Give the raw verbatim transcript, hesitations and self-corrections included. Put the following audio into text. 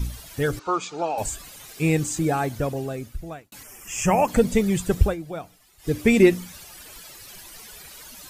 their first loss in N C double A play. Shaw continues to play well. Defeated